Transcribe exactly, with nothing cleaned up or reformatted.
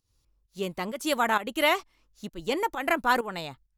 என் தங்கச்சிய வாடா அடிக்கிற? இப்ப என்ன பண்றேன் பாரு உன்னைய.